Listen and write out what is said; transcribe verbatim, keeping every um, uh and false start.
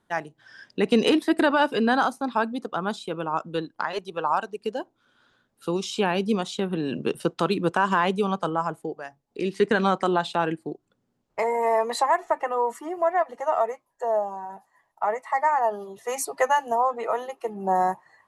عليه. لكن ايه الفكرة بقى في ان انا اصلا حواجبي تبقى ماشية بالع... بالعادي بالعرض كده في وشي عادي، ماشية في, ال... في الطريق بتاعها عادي، وانا اطلعها لفوق بقى؟ ايه الفكرة ان انا اطلع الشعر لفوق؟ آه، مش عارفة، كانوا في مرة قبل كده قريت آه، قريت حاجة على الفيس وكده، ان هو بيقولك ان